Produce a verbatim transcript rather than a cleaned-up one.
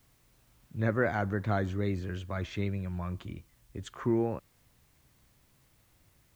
Never advertise razors by shaving a monkey. It's cruel